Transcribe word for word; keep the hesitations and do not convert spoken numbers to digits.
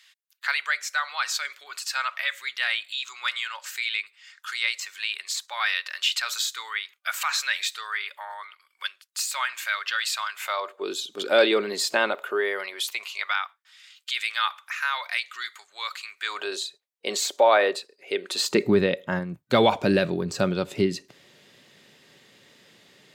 Callie breaks down why it's so important to turn up every day, even when you're not feeling creatively inspired. And she tells a story, a fascinating story on when Seinfeld, Jerry Seinfeld, was, was early on in his stand-up career, and he was thinking about giving up, how a group of working builders inspired him to stick with it and go up a level in terms of his